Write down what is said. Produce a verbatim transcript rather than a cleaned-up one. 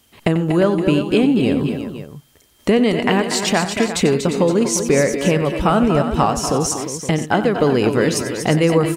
and will be in you. Then in Acts chapter two, the Holy Spirit came upon the apostles and other believers, and they were